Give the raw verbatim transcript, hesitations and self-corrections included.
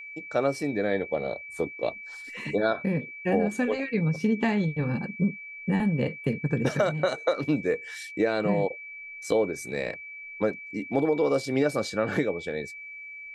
悲しんでないのかな。そっか。いや、うん、あの、それよりも知りたいのは、なんでっていうことでしょうね。なんで、いや、あの、うん、そうですね。まあ、もともと私、皆さん知らないかもしれないです。